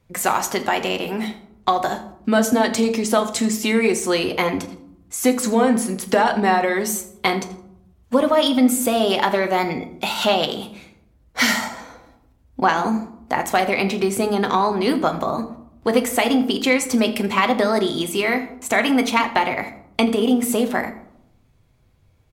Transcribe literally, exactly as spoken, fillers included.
exhausted by dating. All the must not take yourself too seriously and six one since that matters. And what do I even say other than hey? Well, that's why they're introducing an all-new Bumble, with exciting features to make compatibility easier, starting the chat better, and dating safer.